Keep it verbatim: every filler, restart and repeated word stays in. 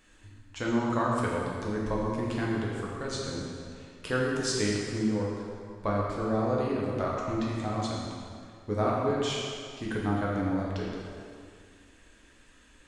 General Garfield, the Republican candidate for president, carried the state of New York by a plurality of about twenty thousand, without which he could not have been elected.